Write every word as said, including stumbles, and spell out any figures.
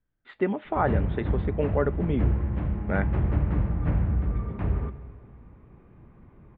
o sistema falha. Não sei se você concorda comigo, né?